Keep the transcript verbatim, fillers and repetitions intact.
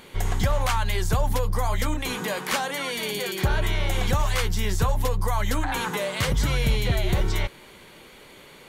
Your line is overgrown, you need to cut it. Your edge is overgrown, you need to edge it.